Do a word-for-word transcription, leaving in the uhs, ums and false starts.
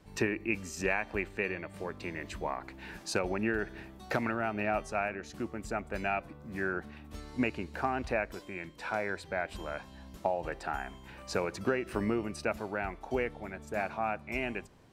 to exactly fit in a fourteen inch walk. So when you're coming around the outside or scooping something up, you're making contact with the entire spatula all the time. So it's great for moving stuff around quick when it's that hot, and it's